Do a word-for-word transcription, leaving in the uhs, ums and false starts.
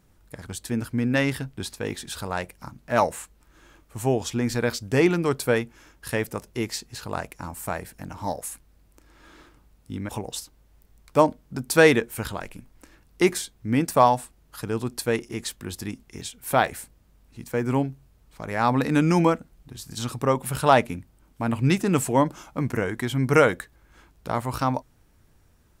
krijg je dus twintig min negen, dus twee x is gelijk aan elf. Vervolgens links en rechts delen door twee geeft dat x is gelijk aan vijf komma vijf. Hiermee gelost. Dan de tweede vergelijking. X min twaalf gedeeld door twee x plus drie is vijf. Je ziet wederom variabelen in een noemer, dus dit is een gebroken vergelijking. Maar nog niet in de vorm een breuk is een breuk. Daarvoor gaan we